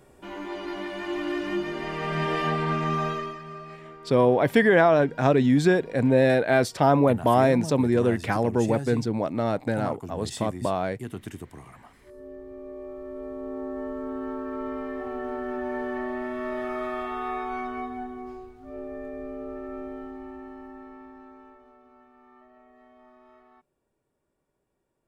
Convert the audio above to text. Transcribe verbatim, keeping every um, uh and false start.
So I figured out how to use it, and then as time went by and some of the other caliber weapons and whatnot, then I, I was taught by